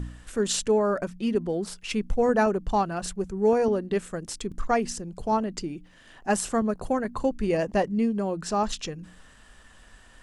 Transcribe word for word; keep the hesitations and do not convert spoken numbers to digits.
For store of eatables she poured out upon us with royal indifference to price and quantity, as from a cornucopia that knew no exhaustion.